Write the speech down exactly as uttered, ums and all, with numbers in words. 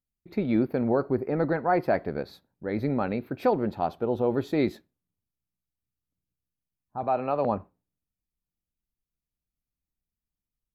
to youth and work with immigrant rights activists, raising money for children's hospitals overseas. How about another one?